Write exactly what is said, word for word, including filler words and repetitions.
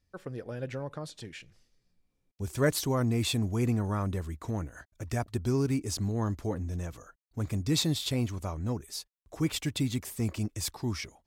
From the Atlanta Journal-Constitution. With threats to our nation waiting around every corner, adaptability is more important than ever. When conditions change without notice, quick strategic thinking is crucial.